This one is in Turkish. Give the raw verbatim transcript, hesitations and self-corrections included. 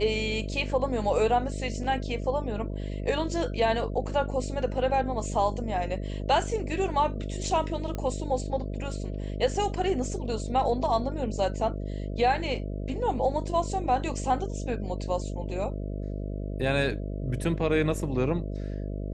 e, keyif alamıyorum. O öğrenme sürecinden keyif alamıyorum. Öyle olunca yani o kadar kostüme de para vermem ama saldım yani. Ben seni görüyorum abi, bütün şampiyonlara kostüm kostüm alıp duruyorsun. Ya sen o parayı nasıl buluyorsun? Ben onu da anlamıyorum zaten. Yani bilmiyorum, o motivasyon bende yok. Sende nasıl böyle bir motivasyon oluyor? Yani bütün parayı nasıl buluyorum?